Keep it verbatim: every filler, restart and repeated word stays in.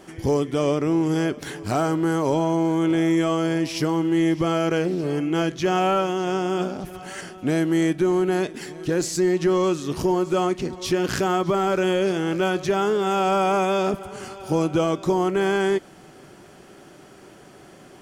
خدا روح همه اولیایشو میبره نجف، نمیدونه کسی جز خدا که چه خبره نجف. خدا کنه